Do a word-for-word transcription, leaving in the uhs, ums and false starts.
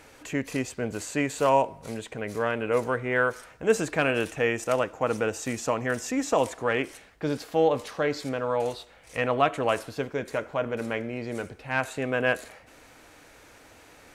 Two teaspoons of sea salt. I'm just going to grind it over here. And this is kind of to taste. I like quite a bit of sea salt in here. And sea salt's great because it's full of trace minerals and electrolytes. Specifically, it's got quite a bit of magnesium and potassium in it.